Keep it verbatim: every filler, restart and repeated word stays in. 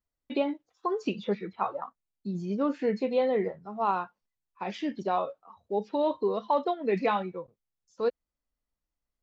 这边风景确实漂亮，以及就是这边的人的话，还是比较活泼和好动的这样一种。